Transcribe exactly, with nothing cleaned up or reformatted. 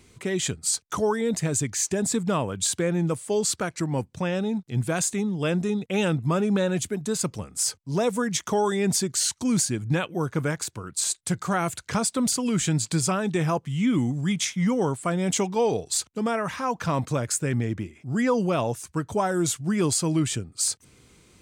Corient has extensive knowledge spanning the full spectrum of planning, investing, lending, and money management disciplines. Leverage Corient's exclusive network of experts to craft custom solutions designed to help you reach your financial goals, no matter how complex they may be. Real wealth requires real solutions.